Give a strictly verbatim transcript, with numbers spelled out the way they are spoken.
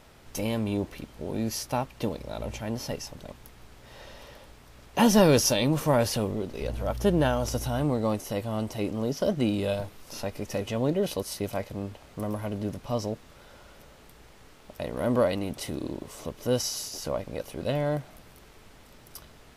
Damn you people, will you stop doing that? I'm trying to say something. As I was saying before I was so rudely interrupted, now is the time we're going to take on Tate and Lisa, the uh, Psychic type gym leaders. Let's see if I can remember how to do the puzzle. I remember I need to flip this so I can get through there.